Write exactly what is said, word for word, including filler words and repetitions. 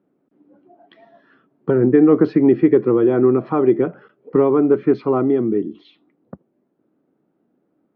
Per entendre el que significa treballar en una fàbrica, proven de fer salami amb ells.